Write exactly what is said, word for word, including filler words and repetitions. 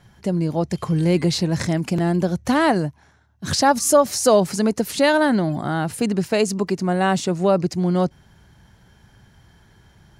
אתם לראות את הקולגה שלכם כנאנדרטל. עכשיו סוף סוף זה מתאפשר לנו. הפיד בפייסבוק התמלא השבוע בתמונות